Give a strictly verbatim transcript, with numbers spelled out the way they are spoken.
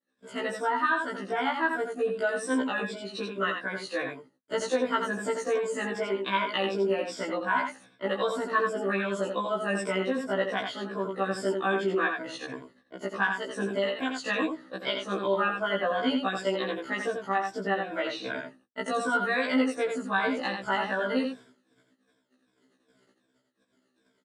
Tennis Warehouse, and today I have with me Gosun O G Street Micro String. This string comes in sixteen, seventeen and eighteen gauge single packs, and it also comes in reels and all of those gauges, but it's actually called Gosun O G Micro String. It's a classic synthetic cut string with excellent all-round playability, boasting an impressive price to value ratio. It's also a very inexpensive way to add playability